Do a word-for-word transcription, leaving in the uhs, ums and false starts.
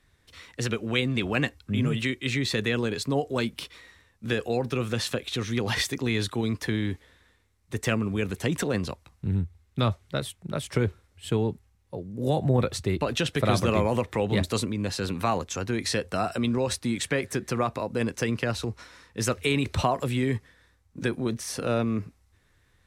is about when they win it. Mm-hmm. You know, as you, as you said earlier, it's not like the order of this fixture realistically is going to determine where the title ends up. Mm-hmm. No, that's that's true. So a lot more at stake. But just because there are other problems yeah. doesn't mean this isn't valid. So I do accept that. I mean, Ross, do you expect it to wrap it up then at Tynecastle? Is there any part of you that would um,